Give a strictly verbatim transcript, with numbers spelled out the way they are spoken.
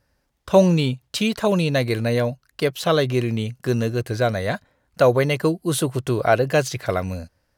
थंनि थि थावनि नागिरनायाव केब सालायगिरिनि गोनो-गोथो जानाया दावबायनायखौ उसु-खुथु आरो गाज्रि खालामो।